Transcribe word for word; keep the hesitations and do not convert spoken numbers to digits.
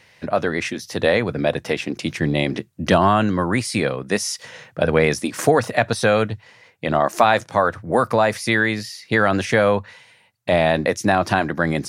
and other issues today with a meditation teacher named Dawn Mauricio. This, by the way, is the fourth episode in our five-part work-life series here on the show. And it's now time to bring in